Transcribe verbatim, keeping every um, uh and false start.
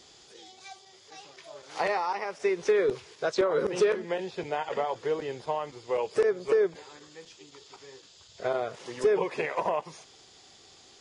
I, yeah, I have seen two. That's your room, Tim. You mentioned that about a billion times as well. Tim, Tim. I'm mentioning it to them. Uh, Well, you're Tim. looking at us.